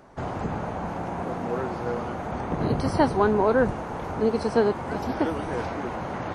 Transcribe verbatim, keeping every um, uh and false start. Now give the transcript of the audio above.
What motor does it have? It just has one motor. I think it just has a... I think it,